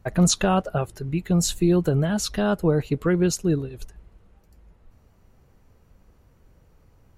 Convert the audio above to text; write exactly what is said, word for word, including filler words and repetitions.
Bekonscot after Beaconsfield and Ascot, where he previously lived.